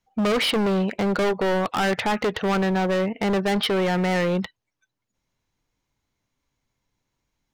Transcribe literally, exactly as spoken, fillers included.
Moushumi and Gogol are attracted to one another and eventually are married.